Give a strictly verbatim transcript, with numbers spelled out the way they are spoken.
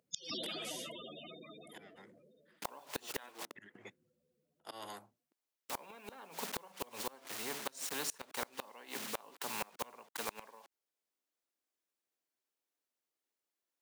رحتش يعني اه عموما لا انا كنت رحت وانا صغير كتير، بس لسه الكلام ده قريب بقى، قلت اما اجرب كده مرة.